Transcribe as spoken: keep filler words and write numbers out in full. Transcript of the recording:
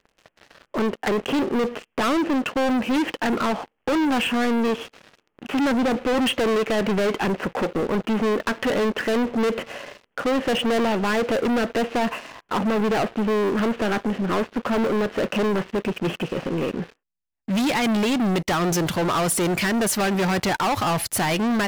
Und ein Kind mit Down-Syndrom hilft einem auch unwahrscheinlich, sich mal wieder bodenständiger die Welt anzugucken und diesen aktuellen Trend mit größer, schneller, weiter, immer besser, auch mal wieder aus diesem Hamsterrad ein bisschen rauszukommen und mal zu erkennen, was wirklich wichtig ist im Leben. Wie ein Leben mit Down-Syndrom aussehen kann, das wollen wir heute auch aufzeigen.